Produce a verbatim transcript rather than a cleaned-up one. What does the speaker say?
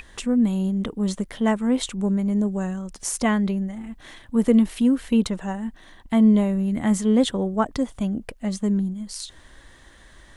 What remained was the cleverest woman in the world standing there within a few feet of her and knowing as little what to think as the meanest.